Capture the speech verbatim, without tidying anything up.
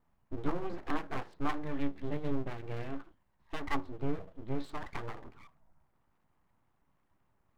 douze impasse Marguerite Leyenberger, cinquante-deux, deux cents à Londres.